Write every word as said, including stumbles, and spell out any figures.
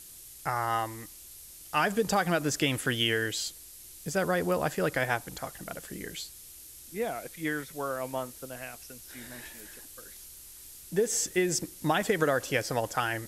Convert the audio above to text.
Um, I've been talking about this game for years. Is that right, Will? I feel like I have been talking about it for years. Yeah, if years were a month and a half since you mentioned it just first. This is my favorite R T S of all time.